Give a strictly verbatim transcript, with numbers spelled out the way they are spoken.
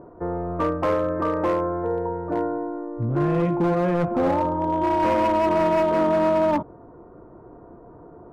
玫瑰花